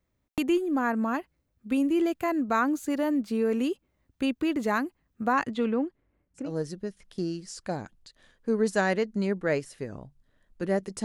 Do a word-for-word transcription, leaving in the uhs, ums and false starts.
ᱠᱤᱫᱤᱧ ᱢᱟᱨᱢᱟᱨ, ᱵᱤᱸᱫᱤ ᱞᱮᱠᱟᱱ ᱵᱟᱝ ᱥᱤᱨᱟᱹᱱ ᱡᱤᱭᱟᱹᱞᱤ, ᱯᱤᱯᱤᱲᱡᱟᱝ, ᱵᱟᱜᱼᱡᱩᱞᱩᱝ. Elizabeth Key Scott, who resided near Braceville, but at the time